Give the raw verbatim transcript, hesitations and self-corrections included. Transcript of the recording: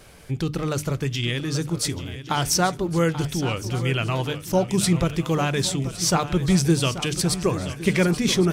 Tra la strategia e l'esecuzione. A SAP World Tour duemilanove, focus in particolare su SAP Business Objects Explorer, che garantisce una